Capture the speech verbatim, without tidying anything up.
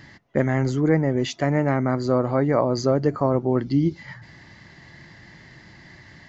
به منظور نوشتن نرم افزارهای آزاد کاربردی